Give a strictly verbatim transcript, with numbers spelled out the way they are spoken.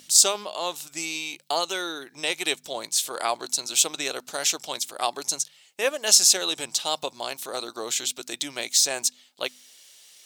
some of the other negative points for Albertsons or some of the other pressure points for Albertsons, they haven't necessarily been top of mind for other grocers, but they do make sense. Like,